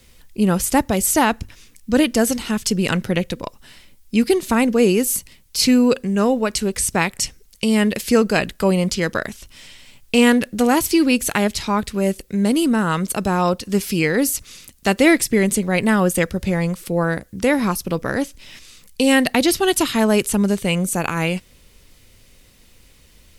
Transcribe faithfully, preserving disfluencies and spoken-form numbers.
you know, step by step, but it doesn't have to be unpredictable. You can find ways to know what to expect and feel good going into your birth. And the last few weeks, I have talked with many moms about the fears that they're experiencing right now as they're preparing for their hospital birth. And I just wanted to highlight some of the things that I